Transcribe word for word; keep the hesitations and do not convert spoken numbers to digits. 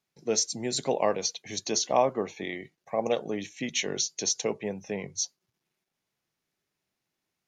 lists musical artists whose discography prominently features dystopian themes.